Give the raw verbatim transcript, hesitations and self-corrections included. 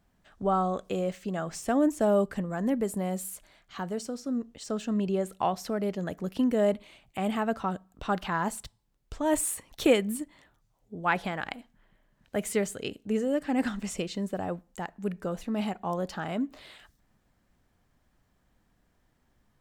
Well, if, you know, so-and-so can run their business, have their social social medias all sorted and like looking good, and have a co- podcast plus kids, why can't I? Like, seriously, these are the kind of conversations that I that would go through my head all the time.